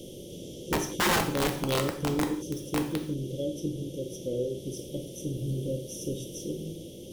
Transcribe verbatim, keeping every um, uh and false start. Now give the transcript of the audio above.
Das Königreich Japan existierte von dreizehnhundertzwei bis achtzehnhundertsechzehn.